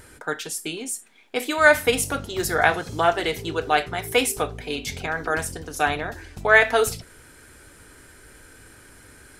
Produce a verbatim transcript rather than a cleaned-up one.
purchase these. If you are a Facebook user, I would love it if you would like my Facebook page, Karen Burniston Designer, where I post